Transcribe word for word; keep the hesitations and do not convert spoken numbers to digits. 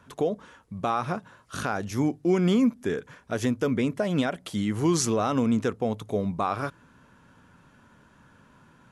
com barra Rádio Uninter. A gente também está em arquivos lá no uninter ponto com barra